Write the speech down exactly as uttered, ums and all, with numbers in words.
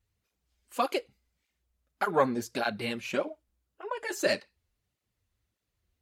Fuck it. I run this goddamn show. And like I said,